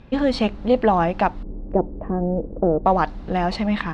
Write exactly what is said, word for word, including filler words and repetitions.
นี่คือเช็คเรียบร้อยกับกับทางเอ่อประวัติแล้วใช่ไหมคะ